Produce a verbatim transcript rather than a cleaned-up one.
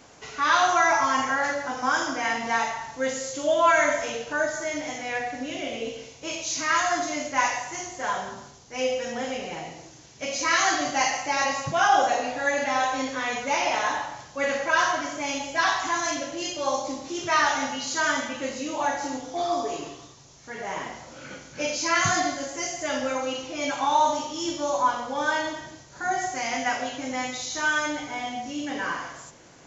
power on earth among them that restores a person and their community, it challenges that system they've been living in. It challenges that status quo that we heard about in Isaiah, where the prophet is saying, stop telling the people to keep out and be shunned because you are too holy for them. It challenges a system where we pin all the evil on one person that we can then shun and demonize.